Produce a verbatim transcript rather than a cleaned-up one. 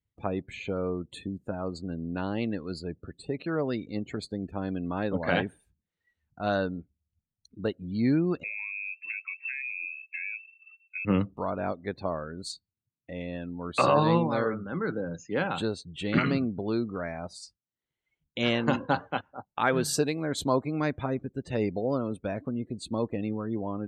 Pipe Show two thousand nine. It was a particularly interesting time in my okay. life. Um, but you hmm. brought out guitars, and we're sitting oh, there. I remember this, yeah. Just jamming bluegrass. And I was sitting there smoking my pipe at the table, and it was back when you could smoke anywhere you wanted